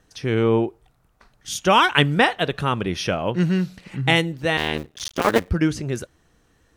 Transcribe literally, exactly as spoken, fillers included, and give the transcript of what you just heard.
to start. I met at a comedy show, mm-hmm. Mm-hmm. and then started producing his